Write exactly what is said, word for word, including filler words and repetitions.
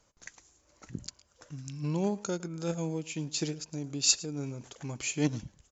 ну когда очень интересная беседа на том общении